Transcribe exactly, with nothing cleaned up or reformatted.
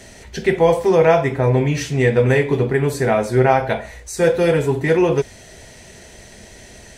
Čak je postalo radikalno mišljenje da mleko doprinosi razvoju raka. Sve to je rezultiralo da